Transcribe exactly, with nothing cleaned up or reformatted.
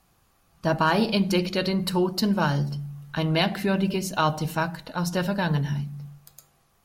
Dabei entdeckt er den Toten Wald, ein merkwürdiges Artefakt aus der Vergangenheit.